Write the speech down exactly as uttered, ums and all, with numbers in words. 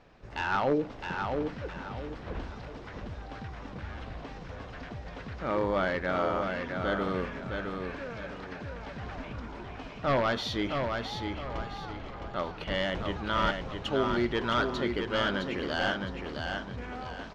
Ow, ow, ow. Oh, right, uh, right, uh, better, better. Oh, I see. Oh, I see. Oh, I see. Okay, I did okay, not, I did totally not, did not totally take advantage, did not take of, that. advantage of that.